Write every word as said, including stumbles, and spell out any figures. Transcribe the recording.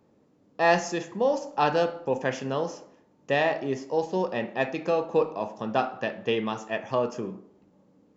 as with most other professionals there is also an ethical code of conduct that they must adhere to